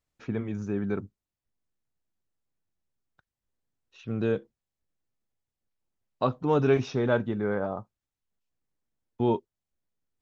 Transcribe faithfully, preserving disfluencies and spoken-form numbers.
film izleyebilirim. Şimdi aklıma direkt şeyler geliyor ya. Bu